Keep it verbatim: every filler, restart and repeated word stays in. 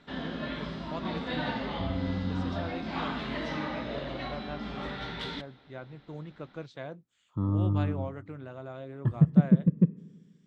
बहुत ही जैसे शायद एक बंदा था, याद नहीं, टोनी कक्कर शायद, वो भाई ऑटो ट्यून लगा लगा के जो गाता है